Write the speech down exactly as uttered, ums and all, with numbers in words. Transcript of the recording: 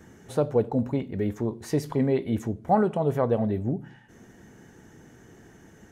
Ça, pour être compris, eh bien, il faut s'exprimer et il faut prendre le temps de faire des rendez-vous.